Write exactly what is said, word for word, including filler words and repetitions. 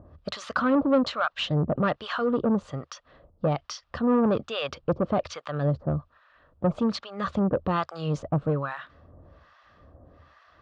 It was the kind of interruption that might be wholly innocent, yet, coming when it did, it affected them a little. There seemed to be nothing but bad news everywhere.